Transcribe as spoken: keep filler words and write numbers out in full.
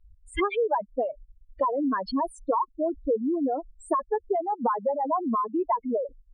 उत्साही वाटतंय कारण माझ्या स्टॉक पोर्टफोलिओनं सातत्यानं बाजाराला मागे टाकलंय.